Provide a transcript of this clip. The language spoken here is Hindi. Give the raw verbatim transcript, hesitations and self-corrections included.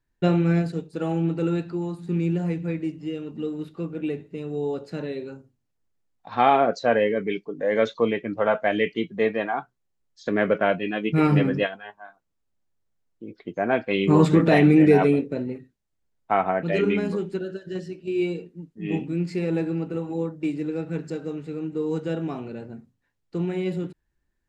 मतलब मैं सोच रहा हूँ, मतलब एक वो सुनील हाईफाई डीजे, मतलब उसको अगर लेते हैं वो अच्छा रहेगा। हाँ अच्छा रहेगा, बिल्कुल रहेगा उसको, लेकिन थोड़ा पहले टिप दे देना, समय बता देना भी हाँ कितने हाँ। बजे आना है। हाँ ठीक ठीक है ना, कहीं हाँ वो उसको फिर टाइम टाइमिंग पे दे ना देंगे पाए। पहले। हाँ हाँ मतलब मैं टाइमिंग। सोच रहा था जैसे कि बुकिंग से अलग, मतलब वो डीजल का खर्चा कम से कम दो हजार मांग रहा था। तो मैं ये सोच